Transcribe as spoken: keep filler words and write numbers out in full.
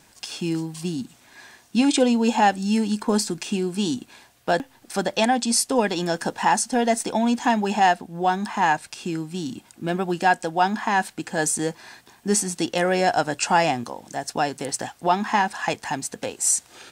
Q V. Usually we have U equals to Q V, but for the energy stored in a capacitor, that's the only time we have one half Q V. Remember, we got the one half because uh, this is the area of a triangle. That's why there's the one half height times the base.